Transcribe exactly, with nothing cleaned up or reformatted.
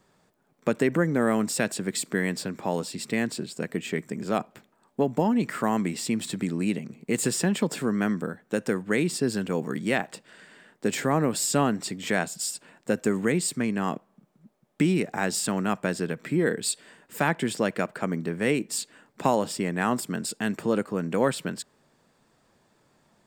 But they bring their own sets of experience and policy stances that could shake things up. While Bonnie Crombie seems to be leading, it's essential to remember that the race isn't over yet. The Toronto Sun suggests that the race may not be as sewn up as it appears. Factors like upcoming debates, policy announcements, and political endorsements